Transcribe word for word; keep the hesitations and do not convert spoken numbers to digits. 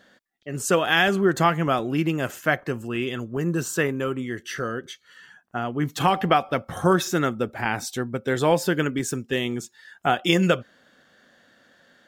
And so as we were talking about leading effectively and when to say no to your church, uh, we've talked about the person of the pastor, but there's also going to be some things uh, in the